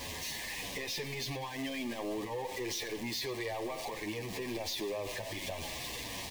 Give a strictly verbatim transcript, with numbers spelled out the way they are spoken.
Ese mismo año inauguró el servicio de agua corriente en la ciudad capital.